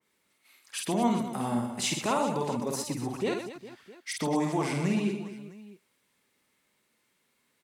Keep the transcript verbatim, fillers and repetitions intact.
что он а, считал до там, двадцати двух лет, что у его жены